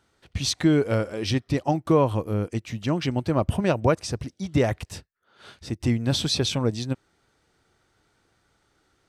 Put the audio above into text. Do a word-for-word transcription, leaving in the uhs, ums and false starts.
puisque euh, j'étais encore euh, étudiant, que j'ai monté ma première boîte qui s'appelait Ideact. C'était une association de la dix-neuvième